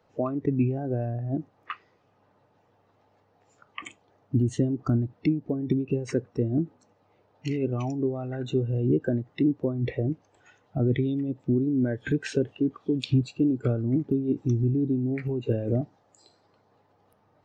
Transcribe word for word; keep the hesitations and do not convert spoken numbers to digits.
Point दिया गया है जिसे हम कनेक्टिंग पॉइंट भी कह सकते हैं। ये राउंड वाला जो है ये कनेक्टिंग पॉइंट है। अगर ये मैं पूरी मैट्रिक्स सर्किट को खींच के निकालूं तो ये इजीली रिमूव हो जाएगा।